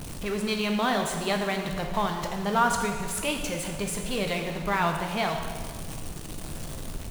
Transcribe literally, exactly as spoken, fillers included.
It was nearly a mile to the other end of the pond, and the last group of skaters had disappeared over the brow of the hill.